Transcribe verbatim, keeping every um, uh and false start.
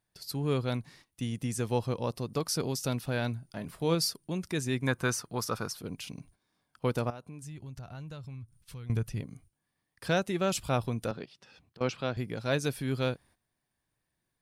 Zuhörern, die diese Woche orthodoxe Ostern feiern, ein frohes und gesegnetes Osterfest wünschen. Heute erwarten Sie unter anderem folgende Themen: kreativer Sprachunterricht, deutschsprachige Reiseführer,